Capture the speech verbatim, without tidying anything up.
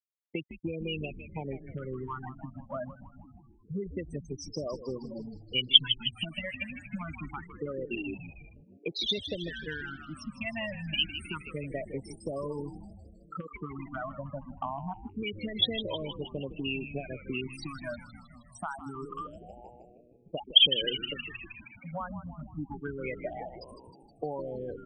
beginning of twenty twenty-one, I think it was, his business is still booming in China. So there is more possibility. It's just a matter of, if you're going to make something that is so culturally relevant, does it all have to pay attention, or is it going to be one of these sort of side ventures, one that people really adapt, or